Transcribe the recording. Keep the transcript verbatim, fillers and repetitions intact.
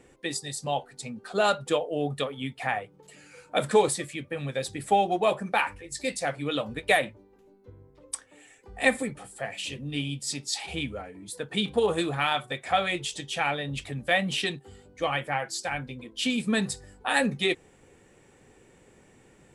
business marketing club dot org dot U K. Of course, if you've been with us before, well, welcome back. It's good to have you along again. Every profession needs its heroes, the people who have the courage to challenge convention, drive outstanding achievement, and give